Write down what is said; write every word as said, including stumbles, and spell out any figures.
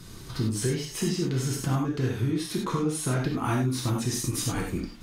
achtundsechzig und das ist damit der höchste Kurs seit dem einundzwanzigsten zweiten